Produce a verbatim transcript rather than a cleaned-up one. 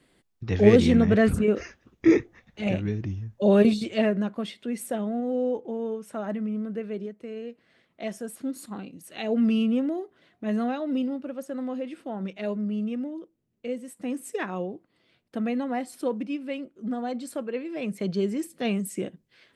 Hoje Deveria, no né? Brasil, é, Deveria. hoje é, na Constituição o, o salário mínimo deveria ter essas funções. É o mínimo, mas não é o mínimo para você não morrer de fome, é o mínimo existencial. Também não é sobreviven... não é de sobrevivência, é de existência.